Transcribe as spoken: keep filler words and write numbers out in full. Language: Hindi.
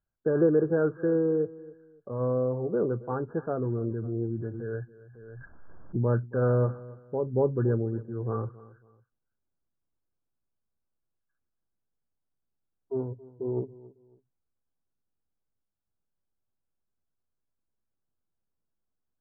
पहले मेरे ख्याल से अ, हो गए होंगे, पाँच छह साल हो गए होंगे मूवी देखे हुए। बट बहुत बहुत बढ़िया मूवी थी वो, हाँ। हम्म, हम्म,